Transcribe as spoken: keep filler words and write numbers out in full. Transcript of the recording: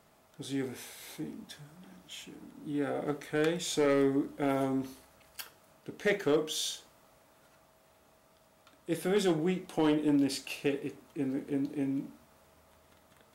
Does the other thing turn tension? Yeah, okay, so um, the pickups, if there is a weak point in this kit, in, in, in